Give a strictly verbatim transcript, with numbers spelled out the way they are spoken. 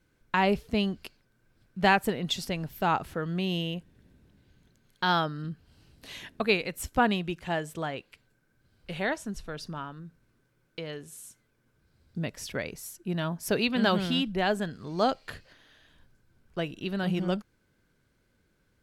I think that's an interesting thought for me. Um, okay, it's funny because like Harrison's first mom is mixed race, you know? So even mm-hmm. though he doesn't look like, even though mm-hmm. he looked